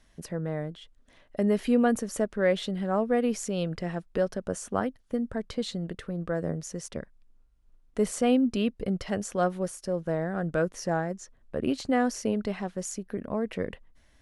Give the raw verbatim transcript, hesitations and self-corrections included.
since her marriage, and the few months of separation had already seemed to have built up a slight thin partition between brother and sister. The same deep, intense love was still there on both sides, but each now seemed to have a secret orchard,